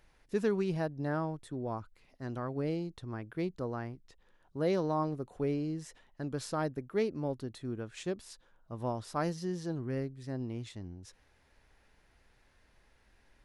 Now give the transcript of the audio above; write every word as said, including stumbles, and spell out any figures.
Thither we had now to walk, and our way, to my great delight, lay along the quays and beside the great multitude of ships of all sizes and rigs and nations.